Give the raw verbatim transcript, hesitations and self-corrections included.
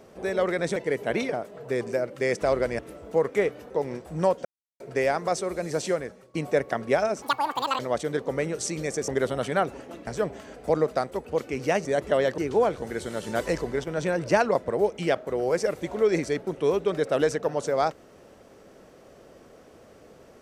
de la organización, secretaría de, de, de esta organización. ¿Por qué? Con nota de ambas organizaciones intercambiadas, ya podemos tener la renovación del convenio sin necesidad del Congreso Nacional. Por lo tanto, porque ya que vaya, llegó al Congreso Nacional, el Congreso Nacional ya lo aprobó y aprobó ese artículo dieciséis punto dos donde establece cómo se va